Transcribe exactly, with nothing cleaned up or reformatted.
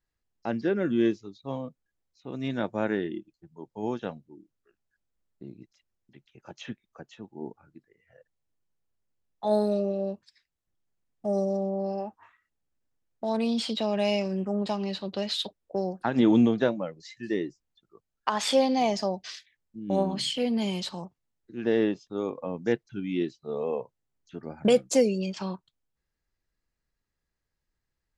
안전을 위해서 손, 손이나 발에 이렇게 뭐 보호장구 이렇게, 이렇게 갖추, 갖추고 하기도 해. 어, 어, 어린 시절에 운동장에서도 했었고, 아니, 운동장 말고 실내에서 주로. 아, 실내에서, 어, 음, 실내에서, 실내에서 어, 매트 위에서 주로 하는. 매트 위에서,